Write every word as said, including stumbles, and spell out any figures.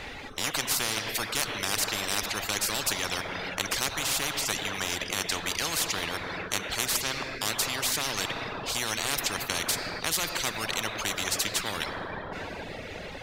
You can say, forget masking in After Effects altogether, and copy shapes that you made in Adobe Illustrator and paste them onto your solid here in After Effects, as I've covered in a previous tutorial.